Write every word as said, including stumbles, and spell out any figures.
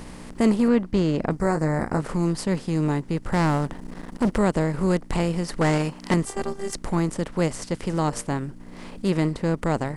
Then he would be a brother of whom Sir Hugh might be proud, a brother who would pay his way and settle his points at whist if he lost them, even to a brother.